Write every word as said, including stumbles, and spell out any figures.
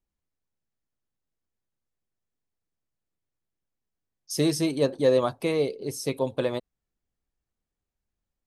Sí, sí, y, a- y además que eh, se complementa.